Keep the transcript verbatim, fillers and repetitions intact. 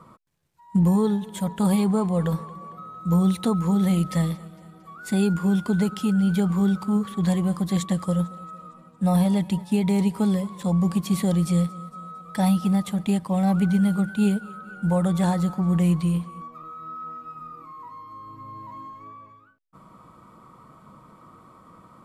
भूल छोट हो बा बड़ भूल तो भूल होता है से भूल को देखी निज भूल को सुधारिबा को चेष्टा कर नहेले टिकिए डेरी कले सबकिछि सरी जाए कहीं छोटिया कणा भी दिने गोटे बड़ जहाज को बुड़ाई दिए।